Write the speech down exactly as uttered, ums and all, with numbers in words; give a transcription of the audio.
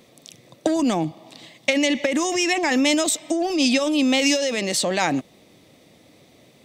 Uno, en el Perú viven al menos un millón y medio de venezolanos.